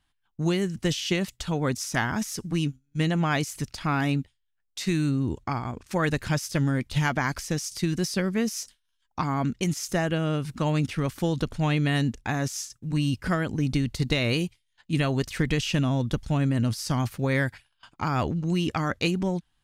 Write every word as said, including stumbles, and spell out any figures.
With the shift towards SaaS, we minimize the time to uh, for the customer to have access to the service. Um, instead of going through a full deployment as we currently do today, you know, with traditional deployment of software, uh, we are able